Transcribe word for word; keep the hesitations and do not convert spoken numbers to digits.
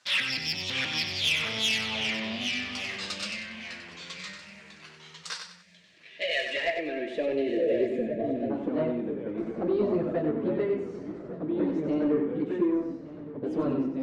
I'm Jack. I'm going to be showing you the bass. I'll be using a Fender P bass, I'll be using a standard issue. This one